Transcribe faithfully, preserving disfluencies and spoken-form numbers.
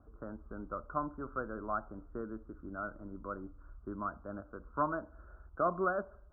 Canson dot com. Feel free to like and share this if you know anybody who might benefit from it. God bless.